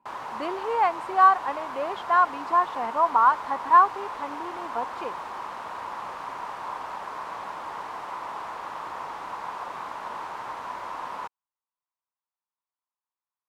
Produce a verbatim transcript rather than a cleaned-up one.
Delhi, NCR અને દેશના બીજા શહેરોમાં થથરાવતી ઠંડીની વચ્ચે